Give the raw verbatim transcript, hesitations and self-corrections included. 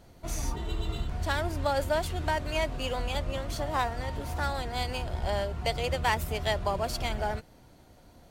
چند روز بازداشت بود، بعد میاد بیرون میاد بیرون میشه ترانه دوستم و اینا، یعنی به غیر وثیقه باباش که انگار